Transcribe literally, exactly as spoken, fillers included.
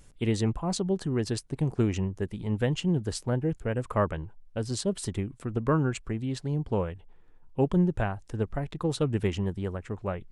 It is impossible to resist the conclusion that the invention of the slender thread of carbon, as a substitute for the burners previously employed, opened the path to the practical subdivision of the electric light.